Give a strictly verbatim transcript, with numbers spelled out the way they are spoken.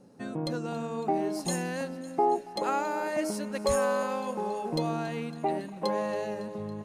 Pillow his head, eyes in the cowl, white and red.